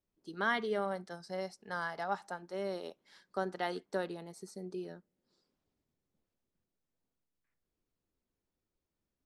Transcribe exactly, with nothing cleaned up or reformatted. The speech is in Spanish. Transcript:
victimario, entonces nada, era bastante contradictorio en ese sentido.